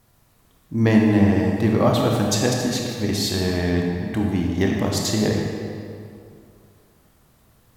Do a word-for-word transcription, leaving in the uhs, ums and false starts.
Men øh, det vil også være fantastisk, hvis øh, du vil hjælpe os til at